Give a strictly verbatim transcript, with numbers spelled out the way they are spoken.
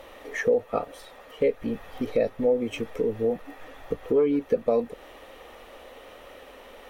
show house. Happy he had mortgage approval, but worried about the